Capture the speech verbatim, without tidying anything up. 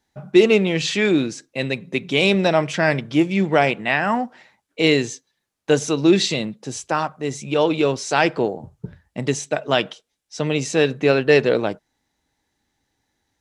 been in your shoes, and the, the game that I'm trying to give you right now is the solution to stop this yo-yo cycle. And to stop, like somebody said the other day, they're like,